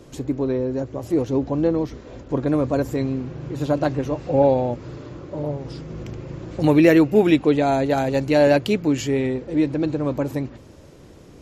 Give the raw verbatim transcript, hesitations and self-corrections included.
ese tipo de, de actuacións. Eu condenos porque non me parecen esos ataques ao, ao, ao mobiliario público e a, a, a entidade de aquí, pois eh, evidentemente non me parecen